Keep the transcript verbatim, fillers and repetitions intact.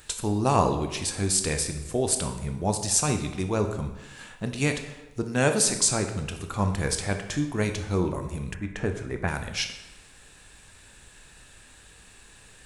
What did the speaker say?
For lull which his hostess enforced on him was decidedly welcome, and yet the nervous excitement of the contest had too great a hold on him to be totally banished.